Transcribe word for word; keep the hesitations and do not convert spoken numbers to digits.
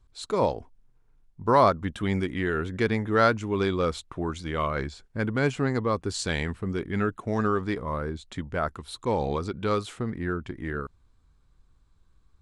Skull. Broad between the ears, getting gradually less towards the eyes, and measuring about the same from the inner corner of the eyes to back of skull as it does from ear to ear.